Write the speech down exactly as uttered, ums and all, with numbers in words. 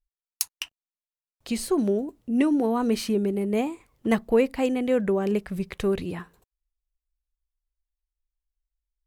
Kisumu nĩ ũmwe wa mĩciĩ mĩnene na kũĩkaine nĩ ũndũ wa Lake Victoria.